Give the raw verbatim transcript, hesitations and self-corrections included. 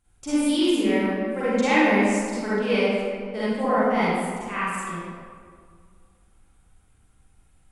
'Tis easier for the generous to forgive than for offense to ask it.